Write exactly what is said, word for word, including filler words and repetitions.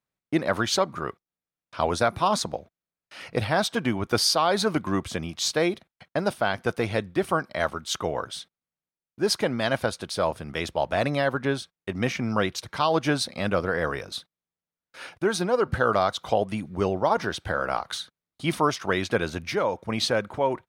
in every subgroup. How is that possible? It has to do with the size of the groups in each state and the fact that they had different average scores. This can manifest itself in baseball batting averages, admission rates to colleges, and other areas. There's another paradox called the Will Rogers paradox. He first raised it as a joke when he said, quote,